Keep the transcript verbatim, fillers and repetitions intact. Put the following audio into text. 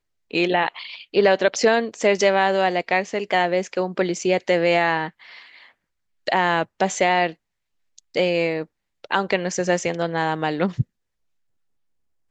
Y la, y la otra opción, ser llevado a la cárcel cada vez que un policía te vea a pasear, eh, aunque no estés haciendo nada malo.